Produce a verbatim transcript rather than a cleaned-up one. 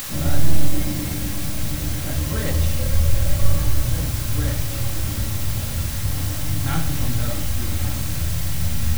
That's rich. That's rich. Now it comes out.